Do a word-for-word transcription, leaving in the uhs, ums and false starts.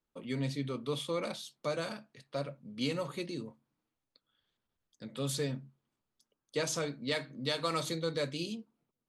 yo necesito dos horas para estar bien objetivo. Entonces, ya, sab- ya, ya conociéndote a ti,